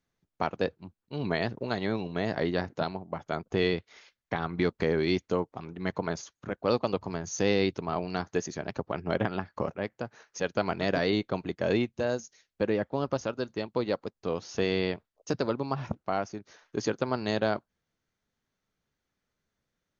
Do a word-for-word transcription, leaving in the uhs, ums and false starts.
parte, un un mes, un año en un mes, ahí ya estamos bastante cambio que he visto. Cuando yo me comencé, recuerdo cuando comencé y tomaba unas decisiones que pues no eran las correctas, cierta manera ahí complicaditas, pero ya con el pasar del tiempo ya pues todo se, se te vuelve más fácil. De cierta manera,